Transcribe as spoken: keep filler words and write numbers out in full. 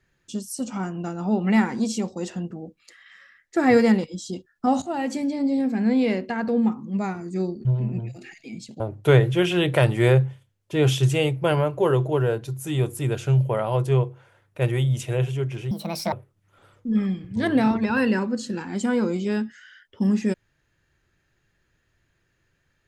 是四川的，然后我们俩一起回成都，这还有点联系。然后后来渐渐渐渐，反正也大家都忙吧，就嗯没有嗯太联系过。嗯，对，就是感觉这个时间慢慢过着过着，就自己有自己的生活，然后就感觉以前的事就只是以前的事了。嗯，那嗯聊聊也聊不起来，像有一些同学。